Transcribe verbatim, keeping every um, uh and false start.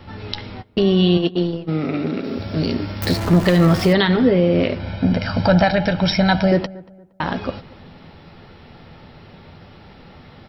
Y, y pues como que me emociona, ¿no? De, de cuánta repercusión ha podido tener.